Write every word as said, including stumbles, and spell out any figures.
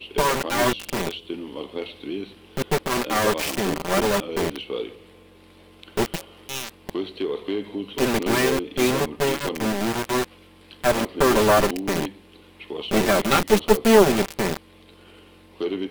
Hestinum var fært við en var að auðisvari. Questi var kveikútlaðnöðu í samtíkanum. I've heard a lot of things. We have not just the feeling of things.